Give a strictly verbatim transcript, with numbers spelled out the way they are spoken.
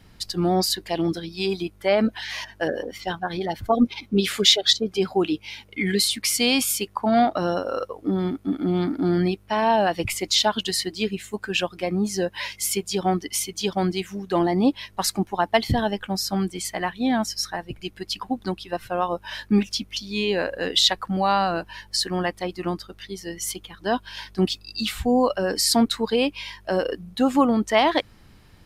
justement ce calendrier, les thèmes, euh, faire varier la forme, mais il faut chercher des relais. Le succès, c'est quand euh, on n'est pas avec cette charge de se dire il faut que j'organise ces dix rendez-vous dans l'année, parce qu'on ne pourra pas le faire avec l'ensemble des salariés, hein, ce sera avec des petits groupes, donc il va falloir multiplier euh, chaque mois, euh, selon la taille de l'entreprise, euh, ces quarts d'heure. Donc il faut euh, s'entourer euh, de volontaires.